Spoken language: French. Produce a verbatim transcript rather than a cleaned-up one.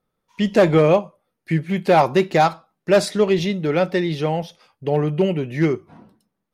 Pythagore, puis plus tard Descartes, placent l'origine de l'intelligence dans le don de Dieu.